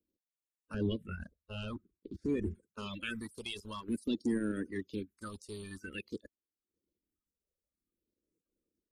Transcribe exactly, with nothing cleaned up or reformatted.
I love that. Uh, food. Um, I'm a big foodie as well. What's like your your go to? Is it like